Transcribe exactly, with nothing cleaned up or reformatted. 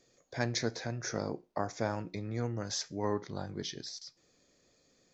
Panchatantra are found in numerous world languages.